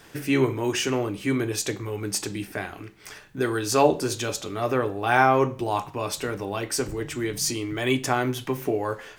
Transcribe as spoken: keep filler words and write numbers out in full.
few emotional and humanistic moments to be found. The result is just another loud blockbuster, the likes of which we have seen many times before,